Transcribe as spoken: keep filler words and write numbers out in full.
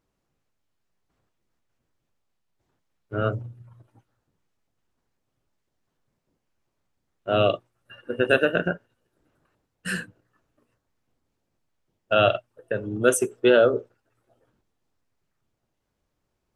اه. اه. اه، كان ماسك فيها قوي.